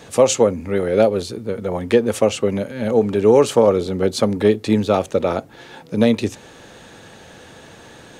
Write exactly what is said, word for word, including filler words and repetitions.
First one, really, that was the, the one. Get the first one, it opened the doors for us, and we had some great teams after that. The ninety-th